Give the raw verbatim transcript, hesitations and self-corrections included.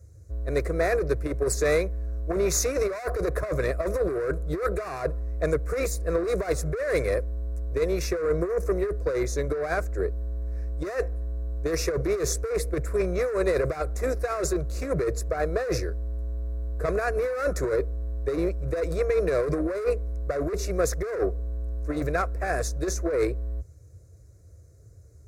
And they commanded the people, saying, When ye see the ark of the covenant of the Lord your God, and the priests and the Levites bearing it, then ye shall remove from your place and go after it. Yet there shall be a space between you and it, about two thousand cubits by measure. Come not near unto it, that ye, that ye may know the way by which ye must go, for ye have not passed this way